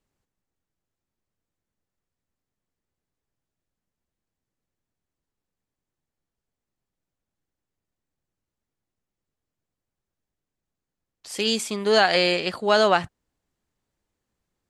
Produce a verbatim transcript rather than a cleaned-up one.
Sí, sin duda, eh, he jugado bastante.